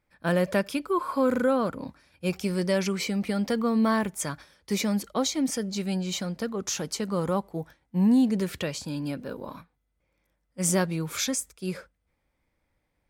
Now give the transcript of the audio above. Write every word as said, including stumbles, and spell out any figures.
ale takiego horroru, jaki wydarzył się piątego marca tysiąc osiemset dziewięćdziesiątego trzeciego roku, nigdy wcześniej nie było. Zabił wszystkich